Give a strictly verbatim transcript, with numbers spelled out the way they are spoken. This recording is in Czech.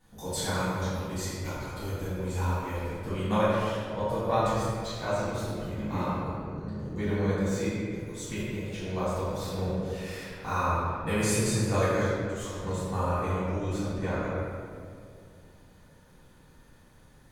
Kockář, řekl by si, tak to je ten můj závěr, tak to vím, ale o to k vám často přichází postupně a uvědomujete si zpětně, k čemu vás to posunou. A nemyslím si zdaleka, že tu schopnost má jenom půl Santiago.